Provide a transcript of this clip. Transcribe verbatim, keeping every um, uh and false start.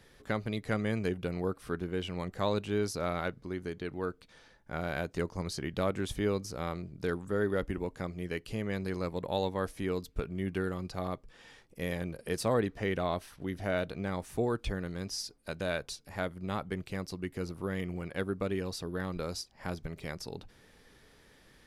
company come in. They've done work for Division One colleges. Uh, I believe they did work uh, at the Oklahoma City Dodgers fields. Um, they're a very reputable company. They came in, they leveled all of our fields, put new dirt on top, and it's already paid off. We've had now four tournaments that have not been canceled because of rain when everybody else around us has been canceled.